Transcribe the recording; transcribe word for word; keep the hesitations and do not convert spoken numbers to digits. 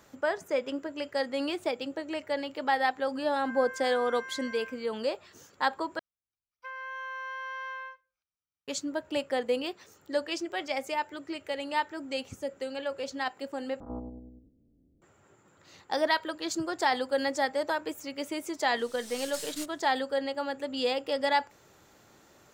पर सेटिंग पर क्लिक कर देंगे। सेटिंग पर क्लिक करने के बाद आप लोग यहाँ बहुत सारे और ऑप्शन देख रहे होंगे। आपको लोकेशन पर क्लिक कर देंगे। लोकेशन पर जैसे आप लोग क्लिक करेंगे आप लोग देख ही सकते होंगे लोकेशन आपके फ़ोन में। अगर आप लोकेशन को चालू करना चाहते हैं तो आप इस तरीके से इसे चालू कर देंगे। लोकेशन को चालू करने का मतलब ये है कि अगर आप